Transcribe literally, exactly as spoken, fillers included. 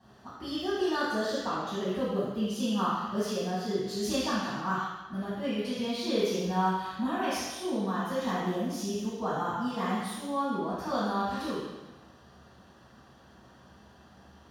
比特币呢，则是保持了一个稳定性哈，而且呢是直线上涨啊。那么对于这件事情呢，Marex 数码资产联席主管啊伊兰搓罗特呢，他就